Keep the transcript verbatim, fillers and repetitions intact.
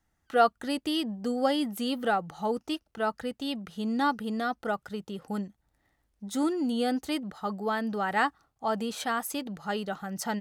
प्रकृति दुवै जीव र भौतिक प्रकृति भिन्न भिन्न प्रकृति हुन्, जुन नियन्त्रित भगवानद्वारा अधिशासित भइरहन्छन्।